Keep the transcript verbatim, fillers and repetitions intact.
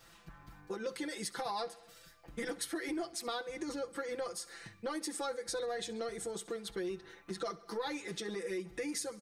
But looking at his card, he looks pretty nuts, man. He does look pretty nuts. ninety-five acceleration, ninety-four sprint speed. He's got great agility, decent